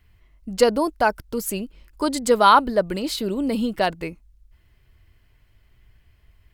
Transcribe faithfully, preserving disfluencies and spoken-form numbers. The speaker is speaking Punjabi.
ਜਦੋਂ ਤੱਕ ਤੁਸੀਂ ਕੁੱਝ ਜਵਾਬ ਲੱਭਣੇ ਸ਼ੁਰੂ ਨਹੀਂ ਕਰਦੇ।